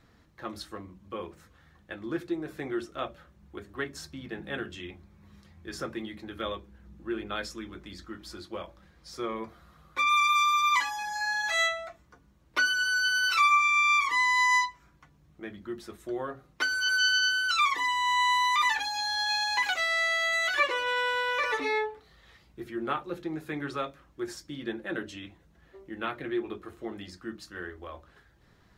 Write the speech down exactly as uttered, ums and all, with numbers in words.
comes from both. And lifting the fingers up with great speed and energy is something you can develop really nicely with these groups as well. So maybe groups of four. If you're not lifting the fingers up with speed and energy, you're not going to be able to perform these groups very well.